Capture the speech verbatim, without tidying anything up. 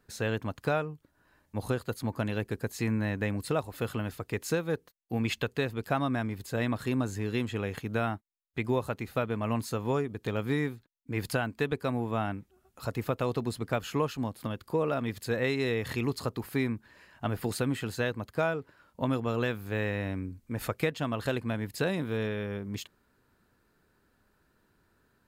סיירת מטכ"ל, מוכיח את עצמו כנראה כקצין די מוצלח, הופך למפקד צוות, הוא משתתף בכמה מהמבצעים הכי מזהירים של היחידה, פיגוע חטיפה במלון סבוי בתל אביב, מבצע אנטבה כמובן, חטיפת האוטובוס בקו שלוש מאות, זאת אומרת כל המבצעי חילוץ חטופים המפורסמים של סיירת מטכ"ל, עומר בר-לב מפקד שם על חלק מהמבצעים ומשתתף